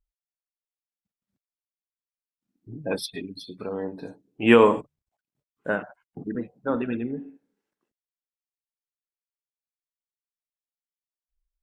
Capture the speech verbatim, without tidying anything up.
Eh sì, sicuramente. Io... Eh, dimmi. No, dimmi, dimmi.